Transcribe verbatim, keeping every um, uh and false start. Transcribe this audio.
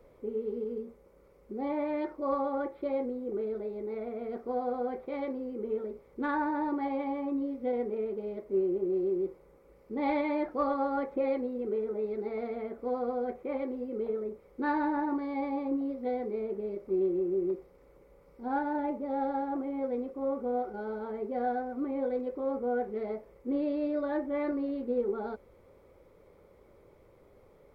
Не хоче мій милий, не хоче мій милий на мені женитись. Не хоче мій милий, не хоче мій милий на мені женитись. А я миленького, а я миленького женила, женила.